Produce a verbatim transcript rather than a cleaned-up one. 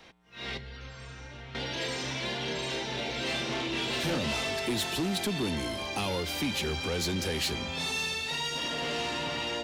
Paramount is pleased to bring you our feature presentation.